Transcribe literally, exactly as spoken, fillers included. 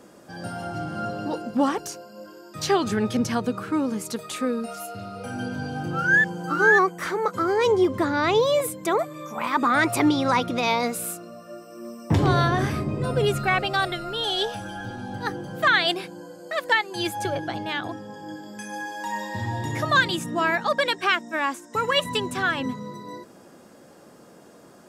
W- what? Children can tell the cruelest of truths. Oh, come on, you guys. Don't grab onto me like this. Aw, uh, nobody's grabbing onto me. Uh, fine. I've gotten used to it by now. Come on, Histoire, open a path for us. We're wasting time.